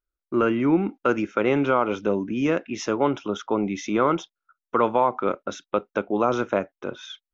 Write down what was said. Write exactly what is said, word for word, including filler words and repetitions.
La llum a diferents hores del dia i segons les condicions provoca espectaculars efectes.